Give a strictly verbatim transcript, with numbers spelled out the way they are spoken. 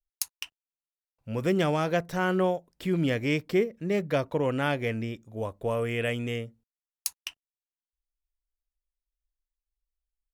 Muthenya wa gatano kiumia gĩkĩ nĩ ngakorwo na ageni gwakwa wĩra-inĩ.